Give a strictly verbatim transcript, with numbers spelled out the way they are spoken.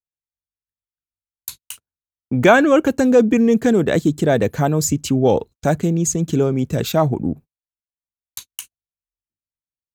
Ganuwar katangar birnin Kano da ake kira da Kano City Wall ta kai nisan kilomita sha huɗu.